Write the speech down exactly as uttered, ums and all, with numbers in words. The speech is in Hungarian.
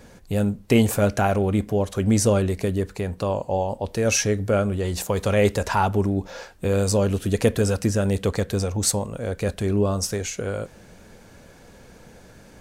ilyen tényfeltáró riport, hogy mi zajlik egyébként a, a, a térségben. Ugye egyfajta rejtett háború zajlott ugye kétezer-tizennégytől kétezer-huszonkettőig Luhanszk és